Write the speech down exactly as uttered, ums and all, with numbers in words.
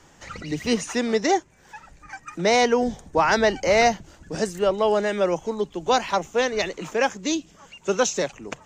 اللي فيه سم ده ماله وعمل ايه، وحسبي الله ونعم الوكيل. التجار حرفيا يعني الفراخ دي ما تقدرش تاكله.